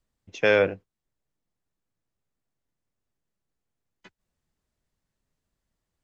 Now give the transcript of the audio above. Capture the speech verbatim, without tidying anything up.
Chévere.